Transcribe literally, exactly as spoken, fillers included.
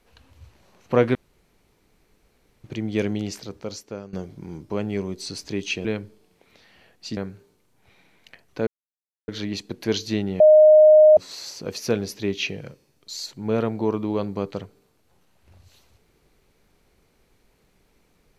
В программе премьер-министра Татарстана планируется встреча. Также есть подтверждение официальной встречи с мэром города Улан-Батор.